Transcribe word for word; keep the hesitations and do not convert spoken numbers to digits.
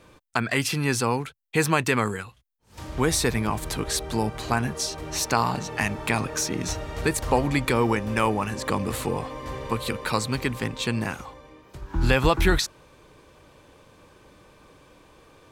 I'm eighteen years old. Here's my demo reel. We're setting off to explore planets, stars, and galaxies. Let's boldly go where no one has gone before. Book your cosmic adventure now. Level up your...